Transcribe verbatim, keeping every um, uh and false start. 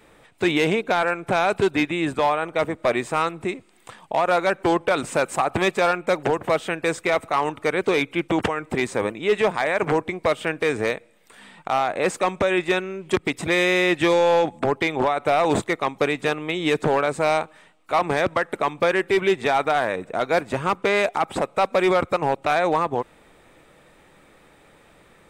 तो यही कारण था। तो दीदी इस दौरान काफी परेशान थी और अगर टोटल सातवें चरण तक वोट परसेंटेज के आप काउंट करें तो बयासी पॉइंट तीस सात। ये जो हायर वोटिंग परसेंटेज है एज कंपैरिजन जो पिछले जो वोटिंग हुआ था उसके कंपैरिजन में ये थोड़ा सा कम है, बट कंपैरेटिवली ज्यादा है। अगर जहां पे आप सत्ता परिवर्तन होता है वहां वोट